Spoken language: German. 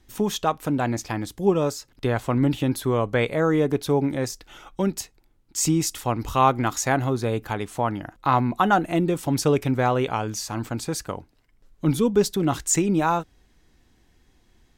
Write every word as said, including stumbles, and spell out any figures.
Fußstapfen deines kleinen Bruders, der von München zur Bay Area gezogen ist, und ziehst von Prag nach San Jose, Kalifornien, am anderen Ende vom Silicon Valley als San Francisco. Und so bist du nach zehn Jahren